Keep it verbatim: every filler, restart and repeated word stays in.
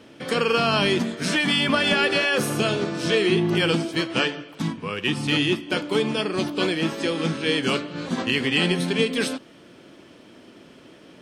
Край, живи, моя Одесса, живи и расцветай. В Одессе есть такой народ, он весело живет, и где не встретишь